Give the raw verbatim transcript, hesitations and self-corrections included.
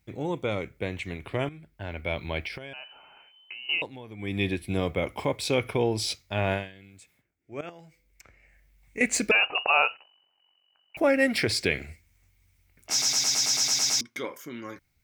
all about Benjamin Creme and about Maitreya. A lot more than we needed to know about crop circles, and, well, it's about quite interesting. Got from like